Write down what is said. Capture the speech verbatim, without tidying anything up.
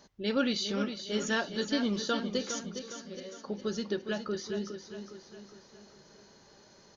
L'évolution les a dotés d'une sorte d'exosquelette composé de plaques osseuses.